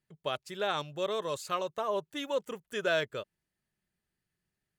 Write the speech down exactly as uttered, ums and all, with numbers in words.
ପାଚିଲା ଆମ୍ବର ରସାଳତା ଅତୀବ ତୃପ୍ତିଦାୟକ।